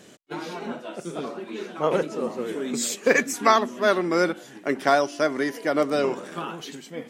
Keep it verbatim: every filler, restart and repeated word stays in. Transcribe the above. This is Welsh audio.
Sut mae'r ffermyr yn cael llefrith gan y fuwch?